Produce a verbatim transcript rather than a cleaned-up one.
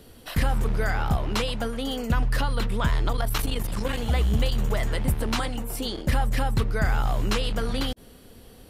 Cover girl, Maybelline, I'm colorblind. All I see is green like Mayweather. This the money team. Cover, cover girl, Maybelline.